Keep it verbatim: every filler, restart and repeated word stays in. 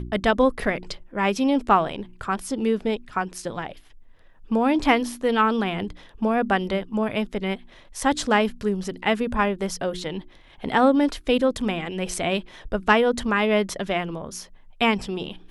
A double current, rising and falling, constant movement, constant life. More intense than on land, more abundant, more infinite, such life blooms in every part of this ocean, an element fatal to man, they say, but vital to myriads of animals, and to me.